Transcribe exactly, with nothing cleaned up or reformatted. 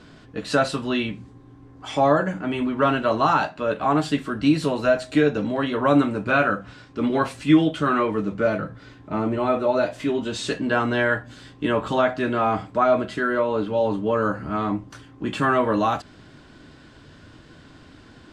excessively hard. I mean, we run it a lot, but honestly for diesels, that's good. The more you run them, the better. The more fuel turnover, the better. Um, you don't have all that fuel just sitting down there, you know, collecting uh, biomaterial as well as water. Um, we turn over lots.